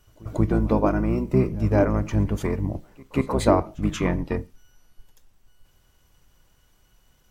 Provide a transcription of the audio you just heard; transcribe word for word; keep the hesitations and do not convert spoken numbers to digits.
a cui tentò vanamente di dare un accento fermo. «Che cos'ha, viciente?»